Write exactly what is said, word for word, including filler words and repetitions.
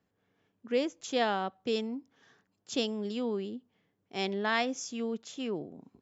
Grace Chia Pan Cheng Lui and Lai Siu Chiu